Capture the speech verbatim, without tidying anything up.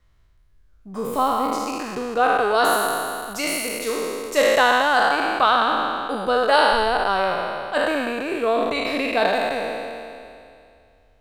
ਗੁਫ਼ਾ ਵਿੱਚ ਇੱਕ ਡੂੰਘਾ ਟੋਆ ਸੀ, ਜਿਸ ਵਿੱਚੋਂ ਚੱਟਾਨਾਂ ਅਤੇ ਪਾਣੀ ਉਬਲਦਾ ਹੋਇਆ ਆਇਆ ਅਤੇ ਮੇਰੀ ਰੌਂਗਟੇ ਖੜ੍ਹੇ ਕਰ ਦਿੱਤੇ।